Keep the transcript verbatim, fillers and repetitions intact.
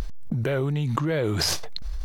bony growth